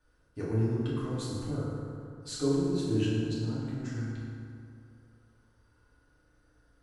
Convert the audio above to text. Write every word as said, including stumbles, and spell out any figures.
Yet when he looked across the park, the scope of his vision was not contracting.